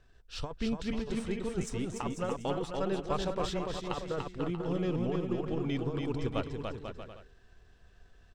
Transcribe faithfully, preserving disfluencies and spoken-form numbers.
Shopping ট্রিপের frequency আপনার অবস্থানের পাশাপাশি আপনার পরিবহনের মূল্যের উপর নির্ভর করতে পারে।